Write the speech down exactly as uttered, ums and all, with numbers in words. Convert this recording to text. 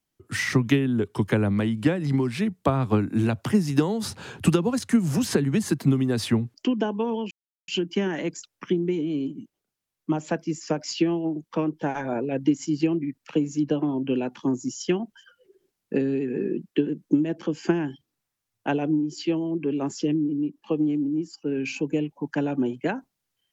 Shogel Kokala Maïga, limogé par la présidence. Tout d'abord, est-ce que vous saluez cette nomination ? Tout d'abord, je tiens à exprimer ma satisfaction quant à la décision du président de la transition euh, de mettre fin à la mission de l'ancien mini- Premier ministre Shogel Kokala Maïga.